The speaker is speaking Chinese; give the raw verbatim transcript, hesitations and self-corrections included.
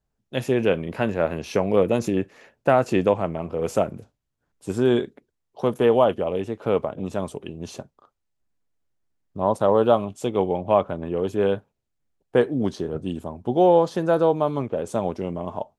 那些人你看起来很凶恶，但其实大家其实都还蛮和善的，只是会被外表的一些刻板印象所影响，然后才会让这个文化可能有一些被误解的地方。不过现在都慢慢改善，我觉得蛮好。